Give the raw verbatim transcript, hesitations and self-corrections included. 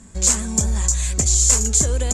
掌握了那深处的